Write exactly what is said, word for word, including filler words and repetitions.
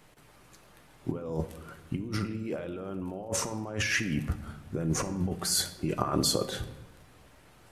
"Well, usually I learn more from my sheep than from books," he answered.